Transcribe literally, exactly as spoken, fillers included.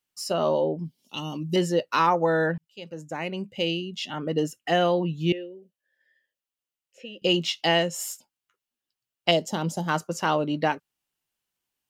So um, visit our campus dining page. Um, it is L U T H S at thompson hospitality dot com.